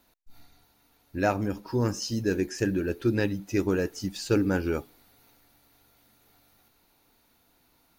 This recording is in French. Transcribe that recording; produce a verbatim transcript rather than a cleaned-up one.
L'armure coïncide avec celle de la tonalité relative sol majeur.